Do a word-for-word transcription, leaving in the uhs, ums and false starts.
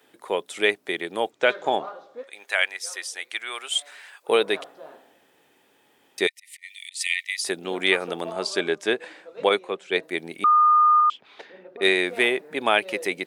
kod rehberi nokta com internet sitesine giriyoruz. Oradaki özellikle Nuriye Hanım'ın hazırladığı boykot rehberini e, ve bir markete git.